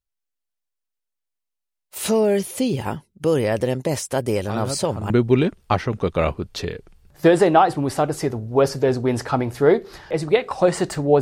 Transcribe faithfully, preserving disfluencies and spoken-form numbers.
För Thea började den bästa delen av sommaren. বলে আশঙ্কা করা হচ্ছে. Thursday nights when we start to see the worst of those winds coming through, as we get closer towards